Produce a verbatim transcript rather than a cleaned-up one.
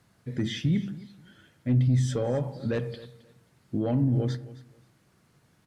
the sheep, and he saw that one was